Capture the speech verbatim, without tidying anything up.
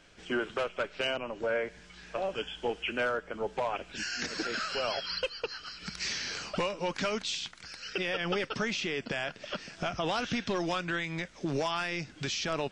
do as best I can in a way uh, that's both generic and robotic and communicates well. well. Well, Coach, yeah, and we appreciate that. Uh, a lot of people are wondering why the shuttle